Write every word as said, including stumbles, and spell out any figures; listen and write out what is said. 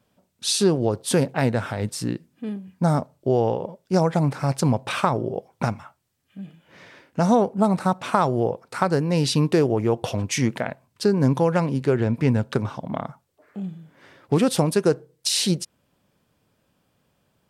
是我最爱的孩子，嗯，那我要让他这么怕我干嘛？嗯，然后让他怕我，他的内心对我有恐惧感，这能够让一个人变得更好吗？嗯，我就从这个气